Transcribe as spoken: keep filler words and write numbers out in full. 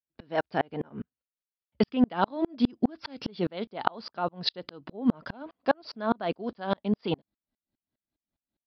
Wettbewerb teilgenommen. Es ging darum, die urzeitliche Welt der Ausgrabungsstätte Bromacker ganz nah bei Gotha in Szene